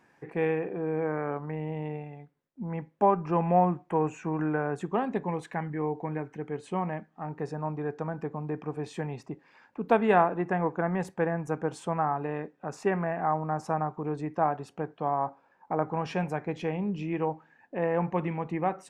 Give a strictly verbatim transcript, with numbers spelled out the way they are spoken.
che eh, mi, mi poggio molto sul, sicuramente con lo scambio con le altre persone, anche se non direttamente con dei professionisti. Tuttavia ritengo che la mia esperienza personale, assieme a una sana curiosità rispetto a- alla conoscenza che c'è in giro, e un po' di motivazione,